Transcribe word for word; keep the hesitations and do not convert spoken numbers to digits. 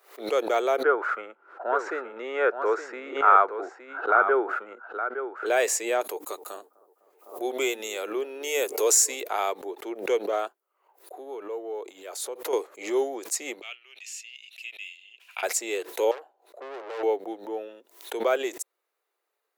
dọ́gba lábẹ́ òfin, wọ́n sì ní ẹ̀tọ́ sí ààbò lábẹ́ òfin láìsí ìyàtọ̀ kankan. Gbogbo ènìyàn ló ní ẹ̀tọ́ sí ààbò tó dọ́gba kúrò lọ́wọ́ ìyàsọ́tọ̀ yòówù tí ì bá lòdì sí ìkéde yìí àti ẹ̀tọ́ kúrò lọ́wọ́ gbogbo ohun tó bá lè